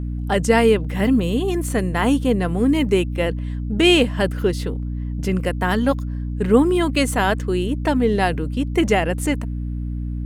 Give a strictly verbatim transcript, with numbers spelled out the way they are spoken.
अजायब घर में इन सन्नाई के नमूने देखकर बेहद खुश हूँ, जिनका ताल्लुक रोमियो के साथ हुई तमिलनाडु की तिजारत से था।